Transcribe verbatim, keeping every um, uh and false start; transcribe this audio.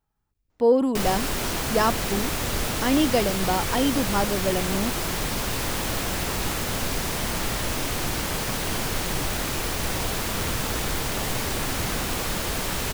ಪೋರೂಲ, ಯಾಪ್ಪು, ಅಣಿಗಳೆಂಬ ಐದು ಭಾಗಗಳನ್ನು